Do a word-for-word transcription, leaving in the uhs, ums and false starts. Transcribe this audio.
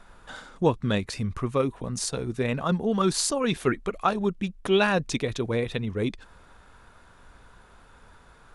What makes him provoke one so, then? I'm almost sorry for it, but I would be glad to get away at any rate.